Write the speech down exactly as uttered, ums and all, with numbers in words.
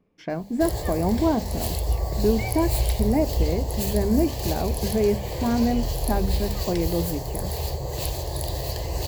za swoją własność. Był tak ślepy, że myślał, że jest panem także swojego życia.